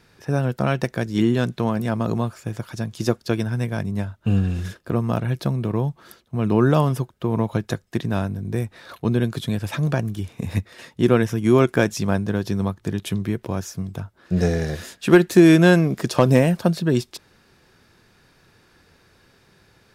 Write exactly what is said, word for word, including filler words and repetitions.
세상을 떠날 때까지 일 년 동안이 아마 음악사에서 가장 기적적인 한 해가 아니냐 음. 그런 말을 할 정도로 정말 놀라운 속도로 걸작들이 나왔는데 오늘은 그중에서 상반기 일월에서 유월까지 만들어진 음악들을 준비해 보았습니다. 네. 슈베르트는 그 전에 천칠백이십칠